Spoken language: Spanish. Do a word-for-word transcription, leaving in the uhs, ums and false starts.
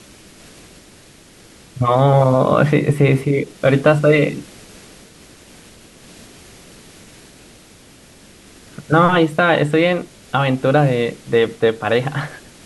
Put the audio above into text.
No, sí, sí, sí. Ahorita estoy. No, ahí está. Estoy en aventura de, de, de pareja.